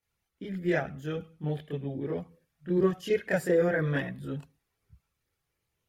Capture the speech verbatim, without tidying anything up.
Il viaggio, molto duro, durò circa sei ore e mezzo.